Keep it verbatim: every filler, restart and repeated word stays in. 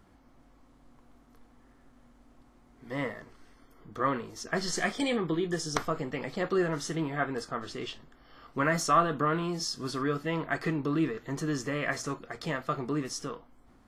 Man, bronies. I just, I can't even believe this is a fucking thing. I can't believe that I'm sitting here having this conversation. When I saw that bronies was a real thing, I couldn't believe it. And to this day, I still, I can't fucking believe it still.